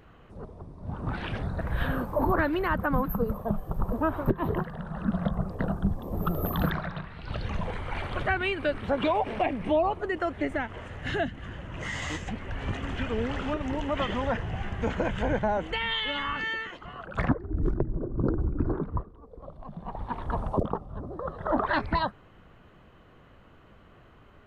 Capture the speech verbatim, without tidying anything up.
ほら、みんな頭薄い。多分いいのとさ、今日おっぱいボロッとで撮ってさ。ちょっとまだまだ動画動画撮るな。